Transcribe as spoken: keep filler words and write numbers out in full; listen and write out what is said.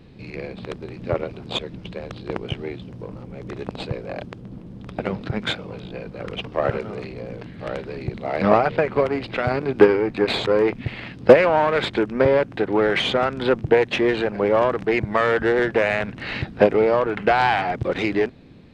He uh, said that he thought under the circumstances it was reasonable. Now, maybe he didn't say that. I don't think so. Was, uh, that was part of the uh, part of the line. No, I think what he's trying to do is just say they want us to admit that we're sons of bitches and we ought to be murdered and that we ought to die, but he didn't.